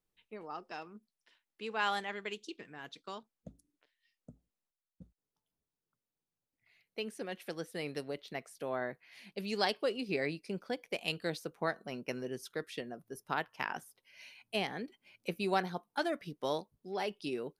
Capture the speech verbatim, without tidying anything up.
You're welcome. Be well, and everybody keep it magical. Thanks so much for listening to Witch Next Door. If you like what you hear, you can click the Anchor support link in the description of this podcast. And if you want to help other people like you